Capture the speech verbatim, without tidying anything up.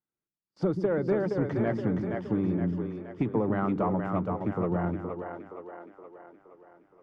So, Sarah, there are some connections between people around Donald Trump and people around